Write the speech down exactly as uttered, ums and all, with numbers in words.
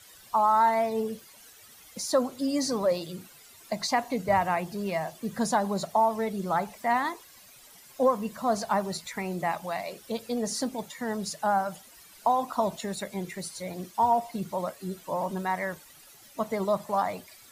I so easily accepted that idea because I was already like that, or because I was trained that way, in, in the simple terms of all cultures are interesting, all people are equal, no matter what they look like.